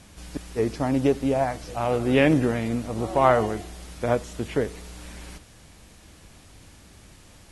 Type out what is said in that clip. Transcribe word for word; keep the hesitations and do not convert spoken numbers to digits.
Okay, trying to get the axe out of the end grain of the firewood. That's the trick.